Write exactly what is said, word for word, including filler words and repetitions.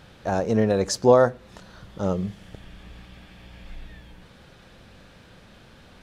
uh, Internet Explorer. Um,